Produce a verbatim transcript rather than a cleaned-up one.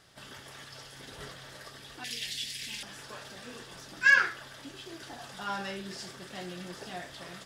Uh, maybe he's just defending his territory.